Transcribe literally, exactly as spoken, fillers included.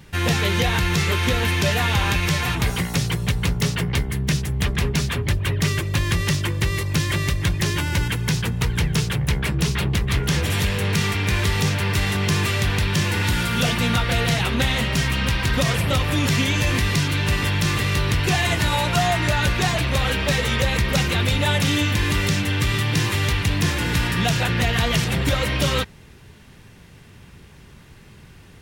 Desde ya, no quiero esperar. La última pelea me costó fingir que no dolió aquel golpe directo hacia mi nariz. La candela ya sintió todo.